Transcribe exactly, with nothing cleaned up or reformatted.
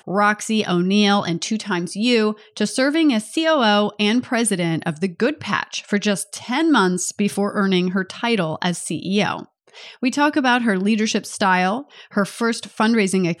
Roxy O'Neill, and Two Times You to serving as C O O and president of The Good Patch for just ten months before earning her title as C E O. We talk about her leadership style, her first fundraising